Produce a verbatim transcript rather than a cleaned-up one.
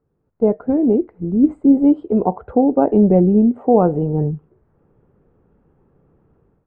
Der König ließ sie sich im Oktober in Berlin vorsingen.